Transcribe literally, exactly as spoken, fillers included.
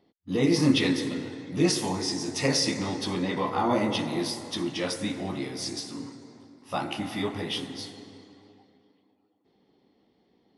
Ladies and gentlemen, this voice is a test signal to enable our engineers to adjust the audio system. Thank you for your patience.